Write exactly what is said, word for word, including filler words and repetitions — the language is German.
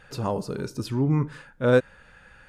zu Hause ist. Dass Ruben äh,